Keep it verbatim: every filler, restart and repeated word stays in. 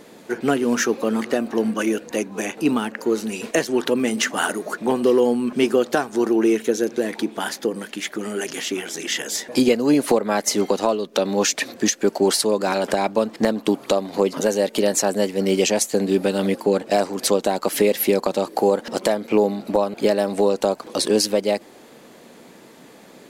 Nagyon sokan a templomba jöttek be imádkozni. Ez volt a mencsváruk. Gondolom, még a távolról érkezett lelkipásztornak is különleges érzés ez. Igen, új információkat hallottam most püspök úr szolgálatában. Nem tudtam, hogy az ezerkilencszáznegyvennégyes esztendőben, amikor elhurcolták a férfiakat, akkor a templomban jelen voltak az özvegyek.